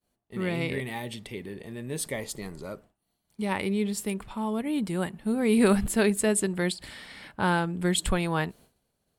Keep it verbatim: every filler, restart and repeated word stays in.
and right. angry and agitated. And then this guy stands up. Yeah, and you just think, Paul, what are you doing? Who are you? And so he says in verse um, verse twenty-one,